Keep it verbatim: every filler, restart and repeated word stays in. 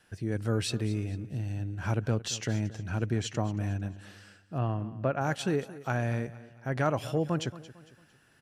with you adversity and, and how to build strength and how to be a strong man. And um, but actually, I I got a whole bunch of